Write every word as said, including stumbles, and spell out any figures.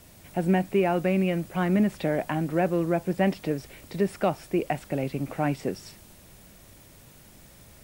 has met the Albanian Prime Minister and rebel representatives to discuss the escalating crisis.